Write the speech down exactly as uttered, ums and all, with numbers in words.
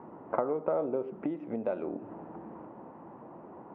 Carlota loves Beef Vindaloo.